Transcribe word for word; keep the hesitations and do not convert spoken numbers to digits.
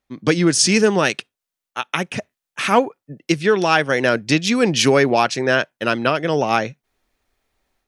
but you would see them like, I, I how, if you're live right now, did you enjoy watching that? And I'm not going to lie.